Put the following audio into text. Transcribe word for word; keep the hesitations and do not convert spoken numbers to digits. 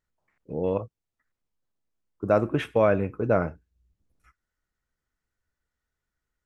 Ó, cuidado com o spoiler, hein? Cuidado.